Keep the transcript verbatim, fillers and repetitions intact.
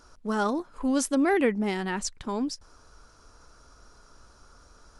"Well, who was the murdered man?" asked Holmes.